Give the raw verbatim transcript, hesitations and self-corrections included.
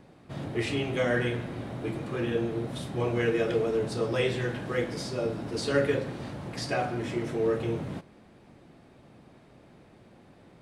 Machine guarding, we can put in one way or the other, whether it's a laser to break the, uh, the circuit, stop the machine from working.